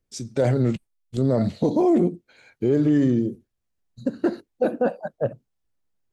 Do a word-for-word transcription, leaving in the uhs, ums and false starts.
esse término do namoro, ele